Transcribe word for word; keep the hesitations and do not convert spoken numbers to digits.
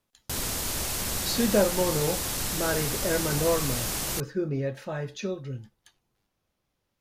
Sudarmono married Erma Norma, with whom he had five children.